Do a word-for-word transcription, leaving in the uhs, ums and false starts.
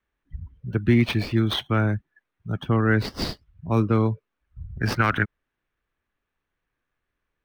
The beach is used by uh, tourists, although is not